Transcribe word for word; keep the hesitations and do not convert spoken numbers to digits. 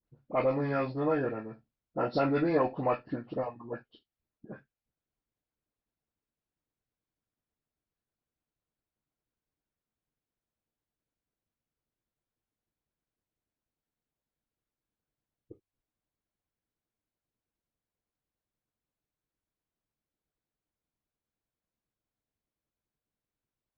Adamın yazdığına göre mi? Yani sen dedin ya okumak, kültürü anlamak.